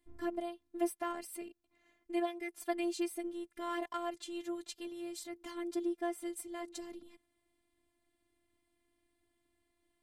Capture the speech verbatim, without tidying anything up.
खबरें विस्तार से। दिवंगत स्वदेशी संगीतकार आर्ची रोच के लिए श्रद्धांजलि का सिलसिला जारी है।